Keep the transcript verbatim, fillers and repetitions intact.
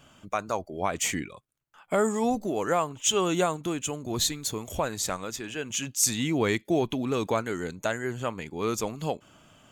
搬到国外去了。而如果让这样对中国心存幻想而且认知极为过度乐观的人担任上美国的总统，